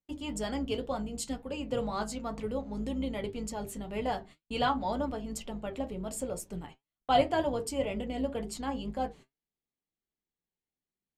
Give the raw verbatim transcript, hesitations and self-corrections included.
జనం గెలుపు అందించినా కూడా ఇద్దరు మాజీ మంత్రులు ముందుండి నడిపించాల్సిన వేళ ఇలా మౌనం వహించడం పట్ల విమర్శలు వస్తున్నాయి. ఫలితాలు వచ్చి రెండు నెలలు గడిచినా ఇంకా